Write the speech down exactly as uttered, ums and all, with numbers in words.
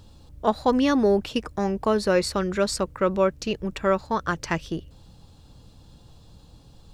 অসমীয়া মৌখিক অংক জয়চন্দ্ৰ চক্ৰৱৰ্তী ওঠৰ শ আঠাশী